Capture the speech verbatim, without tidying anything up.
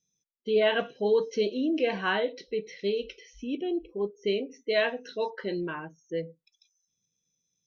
Der Proteingehalt beträgt sieben Prozent der Trockenmasse.